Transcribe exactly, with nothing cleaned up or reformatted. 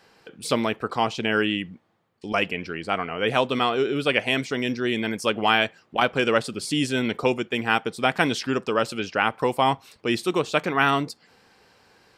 some like precautionary leg injuries. I don't know. They held him out. It was like a hamstring injury, and then it's like, why why play the rest of the season? The COVID thing happened, so that kind of screwed up the rest of his draft profile. But he still goes second round.